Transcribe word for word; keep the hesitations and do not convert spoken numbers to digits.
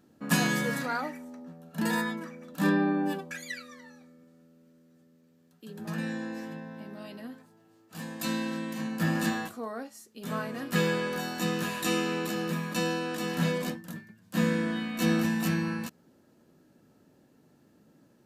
That's the twelfth. E minor, A minor. Chorus, E minor.